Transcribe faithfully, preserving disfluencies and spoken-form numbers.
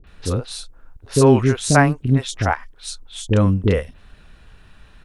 Thus, the soldier sank in his tracks, stone dead.